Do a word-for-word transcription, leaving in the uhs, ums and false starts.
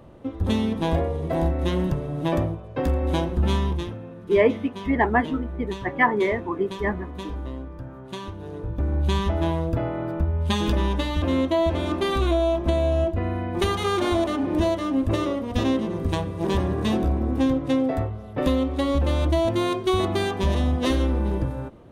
Et a effectué la majorité de sa carrière aux Rizières Artières.